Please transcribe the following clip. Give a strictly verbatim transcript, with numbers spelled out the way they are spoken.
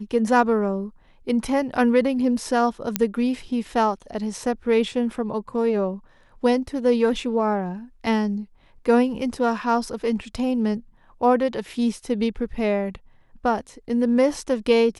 Genzaburo, intent on ridding himself of the grief he felt at his separation from Okoyo, went to the Yoshiwara and, going into a house of entertainment, ordered a feast to be prepared. But, in the midst of gaiety